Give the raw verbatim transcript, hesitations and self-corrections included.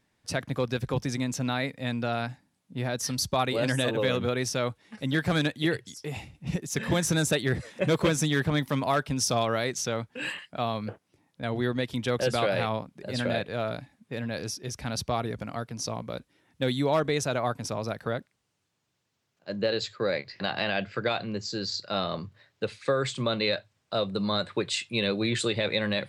technical difficulties again tonight, and uh, you had some spotty Bless internet availability. So, and you're coming. You're. It's a coincidence that you're. No coincidence you're coming from Arkansas, right? So, um, now we were making jokes That's about right. how the That's internet. Right. Uh, the internet is, is kind of spotty up in Arkansas, but no, you are based out of Arkansas. Is that correct? Uh, that is correct, and I, and I'd forgotten this is um, the first Monday of the month, which, you know, we usually have internet